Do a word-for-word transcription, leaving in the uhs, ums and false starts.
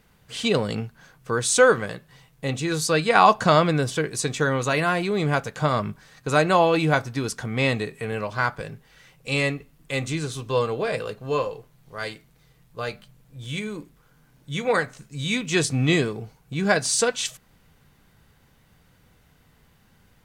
healing for a servant. And Jesus was like, yeah, I'll come. And the centurion was like, nah, you don't even have to come, because I know all you have to do is command it and it'll happen. And and Jesus was blown away, like, whoa, right? Like, you you weren't, you just knew, you had such